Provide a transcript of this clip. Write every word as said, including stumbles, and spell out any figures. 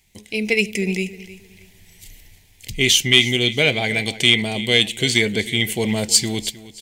Én pedig Tündi. És még mielőtt belevágnánk a témába, egy közérdekű információt